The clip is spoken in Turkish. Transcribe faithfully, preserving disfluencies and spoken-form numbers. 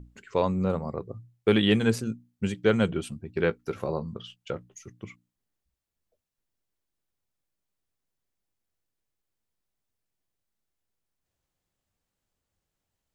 Türkü falan dinlerim arada. Böyle yeni nesil müzikleri ne diyorsun peki? Rap'tir falandır, çarptır çurttur.